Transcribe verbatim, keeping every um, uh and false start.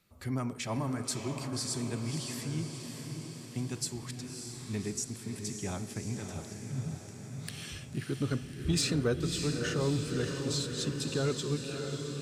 Können wir, schauen wir mal zurück, was sich so in der Milchvieh-Rinderzucht in den letzten fünfzig Jahren verändert hat. Ich würde noch ein bisschen weiter zurückschauen, vielleicht bis siebzig Jahre zurück.